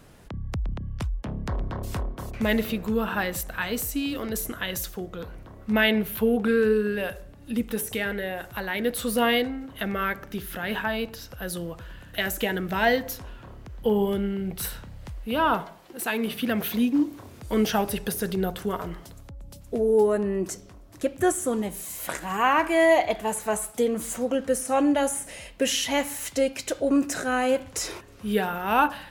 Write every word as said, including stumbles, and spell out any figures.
Meine Figur heißt Icy und ist ein Eisvogel. Mein Vogel liebt es gerne, alleine zu sein. Er mag die Freiheit, also er ist gerne im Wald und ja, ist eigentlich viel am Fliegen und schaut sich ein bisschen die Natur an. Und gibt es so eine Frage, etwas, was den Vogel besonders beschäftigt, umtreibt? Ja,